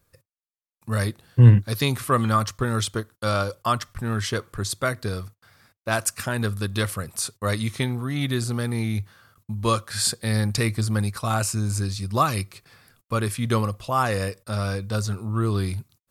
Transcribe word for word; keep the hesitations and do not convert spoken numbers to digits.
right? Mm. I think from an entrepreneur uh, entrepreneurship perspective, that's kind of the difference, right? You can read as many books and take as many classes as you'd like, but if you don't apply it, uh, it doesn't really